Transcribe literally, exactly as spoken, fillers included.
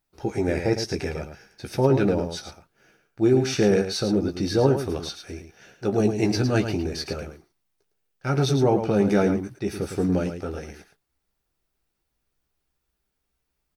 putting their heads together to find an answer, we'll share some of the design philosophy that went into making this game. How does a role-playing game differ from make-believe?